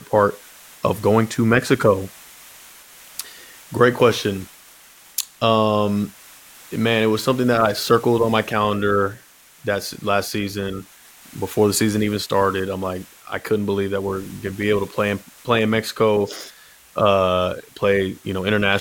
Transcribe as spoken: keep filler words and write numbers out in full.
part of going to Mexico? Great question. Um, man, it was something that I circled on my calendar. That's last season, before the season even started. I'm like, I couldn't believe that we're gonna be able to play in, play in Mexico, uh, play, you know, international